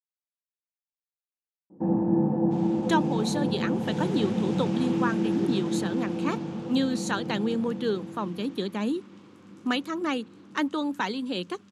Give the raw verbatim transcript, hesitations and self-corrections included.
Trong hồ sơ dự án phải có nhiều thủ tục liên quan đến nhiều sở ngành khác như Sở Tài nguyên Môi trường, Phòng cháy chữa cháy. Mấy tháng nay, anh Tuân phải liên hệ các